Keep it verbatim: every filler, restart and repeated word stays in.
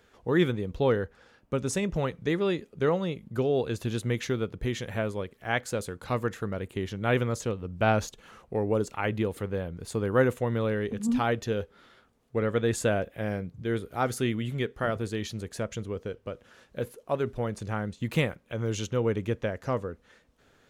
or even the employer. But at the same point, they really, their only goal is to just make sure that the patient has like access or coverage for medication, not even necessarily the best or what is ideal for them. So they write a formulary, mm-hmm. it's tied to whatever they set. And there's obviously, you can get prior authorizations, exceptions with it, but at other points in times you can't. And there's just no way to get that covered.